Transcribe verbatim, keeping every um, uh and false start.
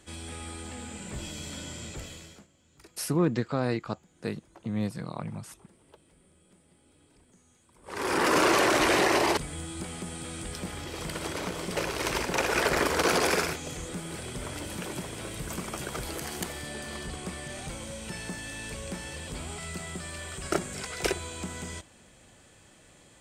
すごいでかいかったイメージがあります。